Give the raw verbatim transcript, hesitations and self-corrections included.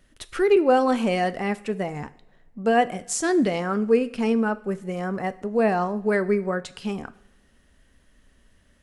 pretty well ahead after that, but at sundown we came up with them at the well where we were to camp.